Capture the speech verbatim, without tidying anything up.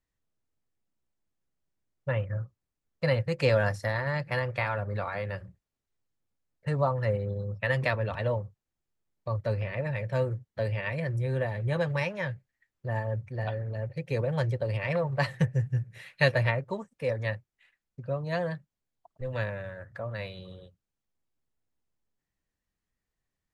Này hả? Cái này Thúy Kiều là sẽ khả năng cao là bị loại nè. Thư Vân thì khả năng cao bị loại luôn. Còn Từ Hải với Hoàng Thư, Từ Hải hình như là nhớ mang máng nha, là là là Thúy Kiều bán mình cho Từ Hải phải không ta? Hay là Từ Hải cứu Thúy Kiều nha, tôi không nhớ nữa. Nhưng mà câu này